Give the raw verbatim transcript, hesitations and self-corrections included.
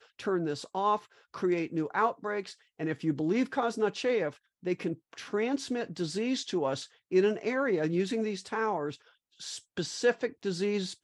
turn this off, create new outbreaks. And if you believe Khaznachev, they can transmit disease to us in an area using these towers, specific disease